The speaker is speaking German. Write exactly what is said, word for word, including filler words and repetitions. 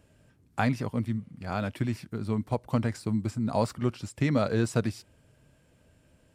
eigentlich auch irgendwie, ja, natürlich so im Pop-Kontext so ein bisschen ein ausgelutschtes Thema ist, hatte ich